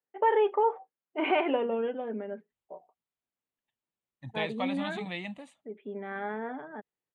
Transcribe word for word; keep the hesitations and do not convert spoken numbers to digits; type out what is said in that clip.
Sepa rico, el olor es lo de menos. Entonces, ¿cuáles son los Harina ingredientes? refinada